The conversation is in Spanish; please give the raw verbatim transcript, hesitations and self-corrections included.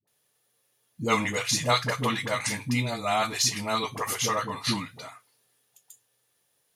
La Universidad Católica Argentina la ha designado profesora consulta.